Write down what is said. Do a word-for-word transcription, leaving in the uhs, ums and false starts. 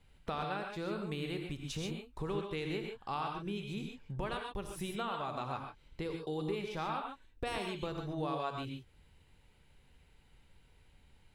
ताला च मेरे पिच्छें खड़ोते दे आदमी गी बड़ा परसीना आवा दा हा ते ओह्दे शा भैड़ी बदबू आवा दी।